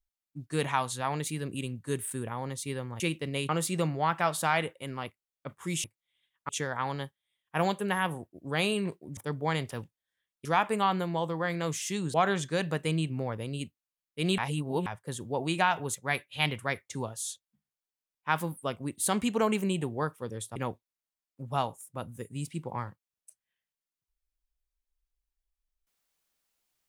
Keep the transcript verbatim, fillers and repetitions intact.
good houses. I want to see them eating good food. I want to see them like appreciate the nature. I want to see them walk outside and like appreciate nature. I want to. I don't want them to have rain they're born into, dropping on them while they're wearing no shoes. Water's good, but they need more. They need. They need. He will have because what we got was right handed right to us. Half of like we. Some people don't even need to work for their stuff. You know, wealth, but th- these people aren't.